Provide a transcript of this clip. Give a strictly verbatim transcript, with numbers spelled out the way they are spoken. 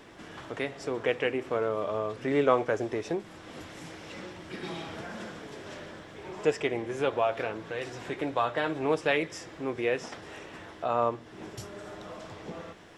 Okay, so get ready for a, a really long presentation. Just kidding, this is a bar cramp, right? It's a freaking bar cramp, no slides, no B S. Um,